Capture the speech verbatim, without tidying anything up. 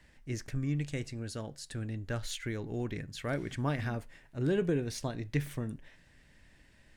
is communicating results to an industrial audience, right? Which might have a little bit of a slightly different